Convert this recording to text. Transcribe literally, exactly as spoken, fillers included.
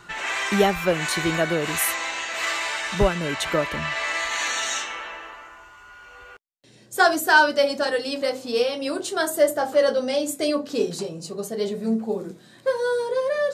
E avante, Vingadores. Boa noite, Gotham. Salve, salve, Território Livre F M. Última sexta-feira do mês tem o quê, gente? Eu gostaria de ouvir um coro.